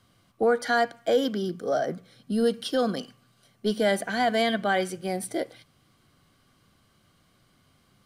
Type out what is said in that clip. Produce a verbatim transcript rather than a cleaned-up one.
or type A B blood, you would kill me because I have antibodies against it.